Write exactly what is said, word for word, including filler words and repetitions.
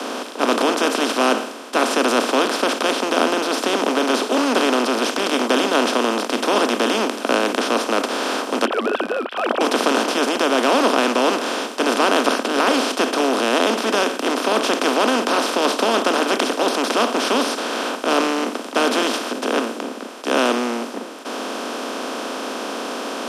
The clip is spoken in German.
Aber grundsätzlich war das ja das Erfolgsversprechende an dem System. Und wenn wir es umdrehen und uns das Spiel gegen Berlin anschauen und die Tore, die Berlin äh, geschossen hat, und dann musste von Matthias Niederberger auch noch einbauen, denn es waren einfach leichte Tore. Entweder im Vorcheck gewonnen, Pass vors Tor und dann halt wirklich aus dem Slot ein Schuss. Ähm, dann natürlich... Äh, ähm,